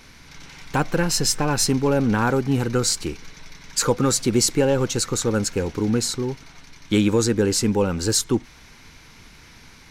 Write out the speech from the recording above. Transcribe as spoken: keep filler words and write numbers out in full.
Tatra se stala symbolem národní hrdosti, schopnosti vyspělého československého průmyslu, její vozy byly symbolem vzestupu